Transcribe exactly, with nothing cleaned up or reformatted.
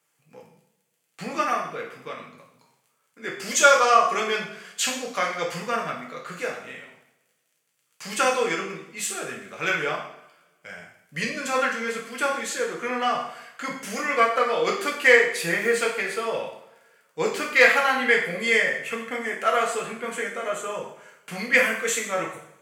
뭐 불가능한 거예요. 불가능한 거. 근데 부자가 그러면 천국 가기가 불가능합니까? 그게 아니에요. 부자도 여러분 있어야 됩니다. 할렐루야. 네. 믿는 자들 중에서 부자도 있어야 돼요. 그러나 그 부를 갖다가 어떻게 재해석해서 어떻게 하나님의 공의의 형평에 따라서 형평성에 따라서 분배할 것인가를